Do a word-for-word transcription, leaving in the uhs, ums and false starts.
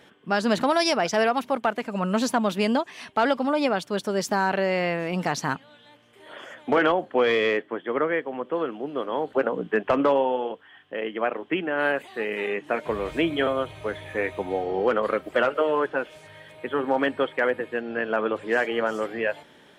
Más de un mes. ¿Cómo lo lleváis? A ver, vamos por partes, que como no nos estamos viendo. Pablo, ¿cómo lo llevas tú esto de estar eh, en casa? Bueno, pues pues yo creo que como todo el mundo, ¿no? Bueno, intentando eh, llevar rutinas, eh, estar con los niños, pues eh, como, bueno, recuperando esas esos momentos que a veces en, en la velocidad que llevan los días